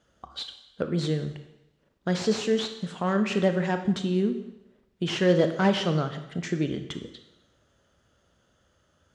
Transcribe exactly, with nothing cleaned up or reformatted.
but resumed, "My sisters, if harm should ever happen to you, be sure that I shall not have contributed to it."